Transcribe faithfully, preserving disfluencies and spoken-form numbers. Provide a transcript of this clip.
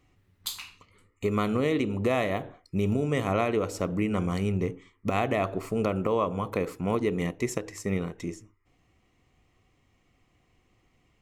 Emmanuel Mgaya ni mume halali wa Sabrina Mahinde baada ya kufunga ndoa mwaka elfu moja mia tisa tisini na tisa.